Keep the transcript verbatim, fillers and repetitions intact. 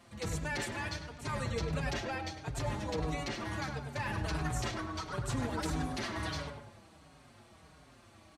Get smack, smack, I'm telling you, black, black. I told you again, I'm cracking fat nuts. One, two, one, two.